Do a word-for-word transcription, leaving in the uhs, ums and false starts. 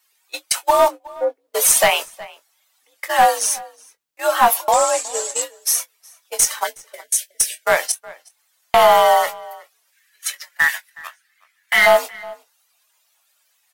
it won't be the same, because you have already lost his confidence, his trust, and and